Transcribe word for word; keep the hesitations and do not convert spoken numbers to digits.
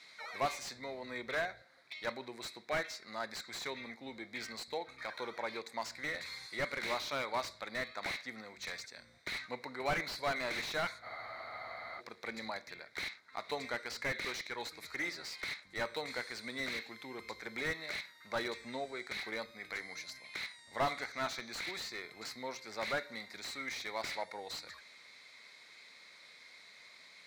двадцать седьмого ноября я буду выступать на дискуссионном клубе «Бизнес-ток», который пройдет в Москве, и я приглашаю вас принять там активное участие. Мы поговорим с вами о вещах предпринимателя, о том, как искать точки роста в кризис и о том, как изменение культуры потребления дает новые конкурентные преимущества. В рамках нашей дискуссии вы сможете задать мне интересующие вас вопросы.